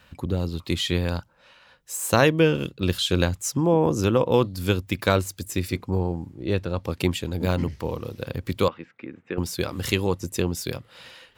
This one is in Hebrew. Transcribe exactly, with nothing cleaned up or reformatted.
הנקודה הזאת היא שהסייבר לכשלעצמו זה לא עוד ורטיקל ספציפי כמו יתר הפרקים שנגענו פה, לא יודע, פיתוח עסקי זה ציר מסוים, מחירות זה ציר מסוים.